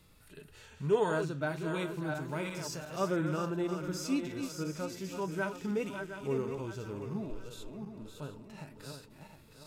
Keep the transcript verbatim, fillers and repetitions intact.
nor does it back away from its right to set other nominating procedures for the Constitutional Draft Committee or impose other rules on the final text.